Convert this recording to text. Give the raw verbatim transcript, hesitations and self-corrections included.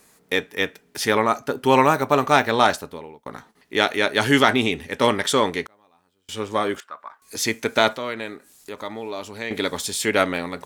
Et, et, siellä on, tuolla on aika paljon kaikenlaista tuolla ulkona. Ja, ja, ja hyvä niin, että onneksi onkin. Se olisi vain yksi tapa. Sitten tämä toinen, joka mulla osui henkilökohtaisesti sydämeen, on